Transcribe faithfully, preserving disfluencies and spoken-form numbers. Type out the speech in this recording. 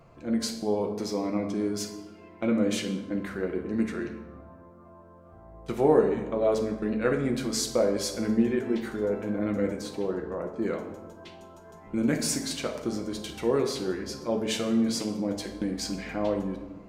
and explore design ideas, animation, and creative imagery. Devori allows me to bring everything into a space and immediately create an animated story or idea. In the next six chapters of this tutorial series, I'll be showing you some of my techniques and how I use